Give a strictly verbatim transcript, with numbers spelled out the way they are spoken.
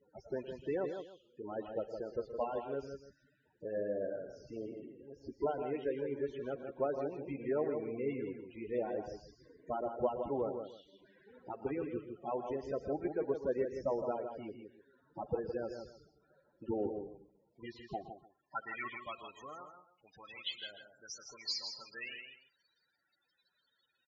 bastante extenso, de mais de quatrocentas páginas, é, se, se planeja aí um investimento de quase um bilhão e meio de reais para quatro anos. Abrindo a audiência pública, gostaria de saudar aqui a presença do bispo Adeildo Padovan, componente da, dessa comissão também,